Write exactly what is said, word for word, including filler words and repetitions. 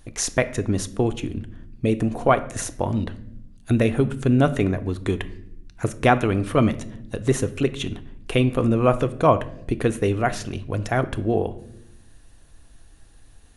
expected misfortune made them quite despond, and they hoped for nothing that was good, as gathering from it that this affliction came from the wrath of God, because they rashly went out to war.